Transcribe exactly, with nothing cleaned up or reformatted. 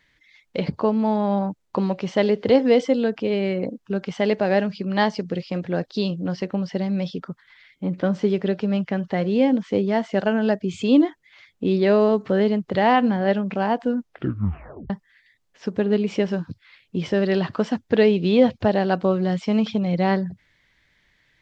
Es como, como que sale tres veces lo que, lo que sale pagar un gimnasio, por ejemplo, aquí. No sé cómo será en México. Entonces yo creo que me encantaría, no sé, ya cerraron la piscina y yo poder entrar, nadar un rato. Súper delicioso. Y sobre las cosas prohibidas para la población en general.